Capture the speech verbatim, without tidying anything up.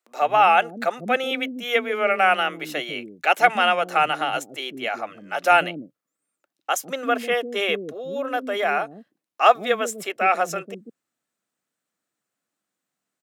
भवान् कम्पनीवित्तीयविवरणानां विषये कथम् अनवधानः अस्ति इति अहं न जाने। अस्मिन् वर्षे ते पूर्णतया अव्यवस्थिताः सन्ति।